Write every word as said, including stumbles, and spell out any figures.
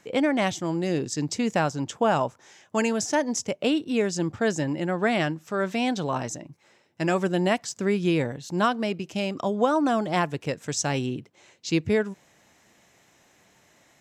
international news in two thousand twelve when he was sentenced to eight years in prison in Iran for evangelizing. And over the next three years, Naghmeh became a well-known advocate for Saeed. She appeared